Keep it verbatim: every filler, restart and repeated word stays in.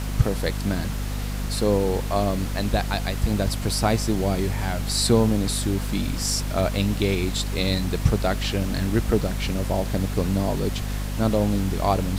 perfect man. So um, and that I, I think that's precisely why you have so many Sufis uh, engaged in the production and reproduction of alchemical knowledge, not only in the Ottoman